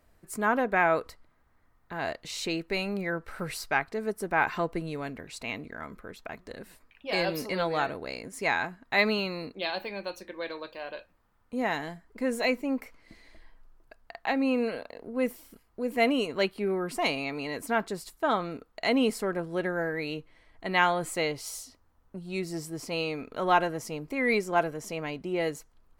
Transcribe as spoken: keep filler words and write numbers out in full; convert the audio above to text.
It's not about uh, shaping your perspective. It's about helping you understand your own perspective. Yeah, in, absolutely. In a lot of ways. Yeah. I mean... Yeah, I think that that's a good way to look at it. Yeah, because I think... I mean, with with any, like you were saying, I mean, it's not just film. Any sort of literary analysis uses the same, a lot of the same theories, a lot of the same ideas.